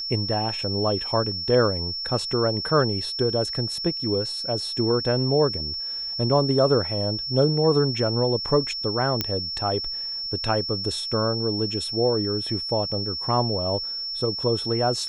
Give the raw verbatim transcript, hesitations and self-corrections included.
In dash and light-hearted daring, Custer and Kearny stood as conspicuous as Stuart and Morgan, and on the other hand, no Northern general approached the Roundhead type, the type of the stern religious warriors who fought under Cromwell, so closely as